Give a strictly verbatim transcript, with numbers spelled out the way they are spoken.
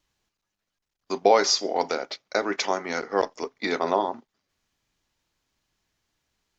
The boy swore that every time he heard the alarm.